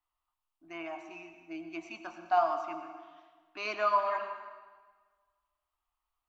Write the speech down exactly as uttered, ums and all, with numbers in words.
de así, de indiecito sentado siempre. Pero